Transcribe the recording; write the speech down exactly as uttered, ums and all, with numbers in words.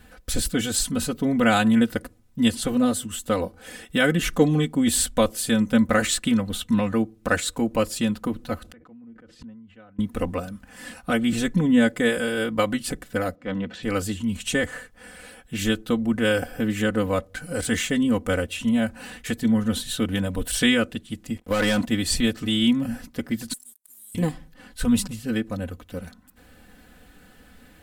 přestože jsme se tomu bránili, tak něco v nás zůstalo. Já když komunikuji s pacientem pražským nebo s mladou pražskou pacientkou, tak v té komunikaci není žádný problém. Ale když řeknu nějaké babičce, která ke mně přijela z jižních Čech, že to bude vyžadovat řešení operační a že ty možnosti jsou dvě nebo tři a teď ty varianty vysvětlím, tak víte, co, ne. co myslíte vy, pane doktore?